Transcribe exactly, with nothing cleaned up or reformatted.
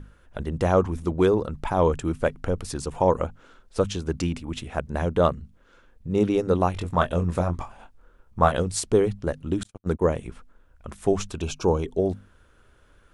and endowed with the will and power to effect purposes of horror, such as the deed which he had now done, nearly in the light of my own vampire, my own spirit let loose from the grave, and forced to destroy all